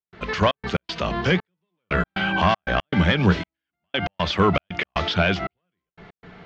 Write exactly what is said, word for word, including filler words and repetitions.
A truck that's the pick of the litter. Hi, I'm Henry. My boss Herb Adcox has